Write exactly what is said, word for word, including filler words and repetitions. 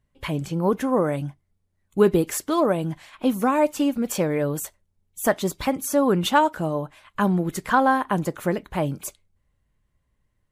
painting or drawing. We'll be exploring a variety of materials, such as pencil and charcoal, and watercolour and acrylic paint.